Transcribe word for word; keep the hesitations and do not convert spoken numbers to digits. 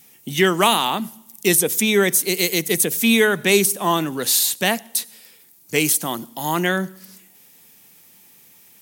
Yirah is a fear. It's, it, it, it's a fear based on respect, based on honor.